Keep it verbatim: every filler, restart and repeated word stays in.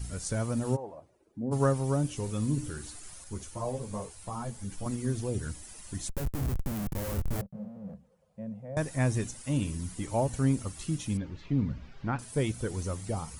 a Savonarola, more reverential than Luther's, which followed about five and twenty years later, respected the king and had as its aim the altering of teaching that was human, not faith that was of God.